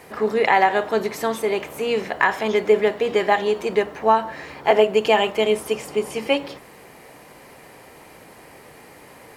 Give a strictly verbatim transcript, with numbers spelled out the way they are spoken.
Couru à la reproduction sélective afin de développer des variétés de pois avec des caractéristiques spécifiques.